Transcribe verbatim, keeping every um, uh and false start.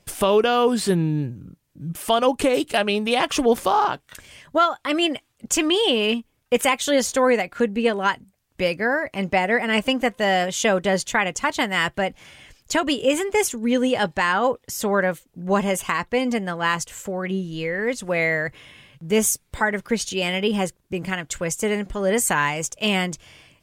photos and funnel cake. I mean, the actual fuck. Well, I mean, to me, it's actually a story that could be a lot bigger and better. And I think that the show does try to touch on that. But Toby, isn't this really about sort of what has happened in the last forty years where this part of Christianity has been kind of twisted and politicized? And